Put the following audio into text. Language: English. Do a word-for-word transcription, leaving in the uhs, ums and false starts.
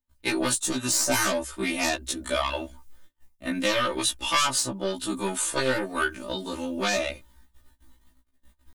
It was to the south we had to go, and there it was possible to go forward a little way.